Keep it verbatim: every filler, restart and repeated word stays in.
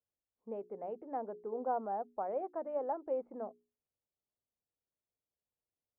நேத்து நைட்டு நாங்க தூங்காம பழைய கதையெல்லாம் பேசினோம்.